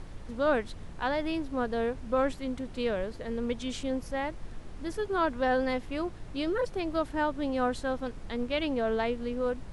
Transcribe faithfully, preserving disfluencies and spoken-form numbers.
words, Aladdin's mother burst into tears, and the magician said, "This is not well, nephew. You must think of helping yourself and, and getting your livelihood."